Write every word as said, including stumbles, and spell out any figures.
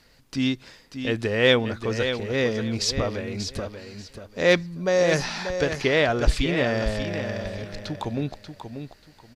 ed è una cosa che mi spaventa. E beh, perché alla fine tu comunque